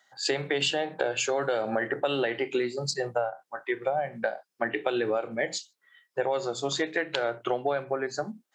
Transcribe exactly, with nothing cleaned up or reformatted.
Same patient uh, showed uh, multiple lytic lesions in the vertebra and uh, multiple liver mets. There was associated uh, thromboembolism